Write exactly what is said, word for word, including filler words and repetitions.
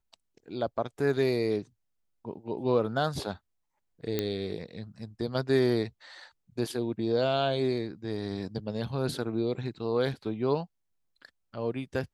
la parte de go- go- gobernanza eh, en, en temas de, de seguridad y de, de manejo de servidores y todo esto. Yo ahorita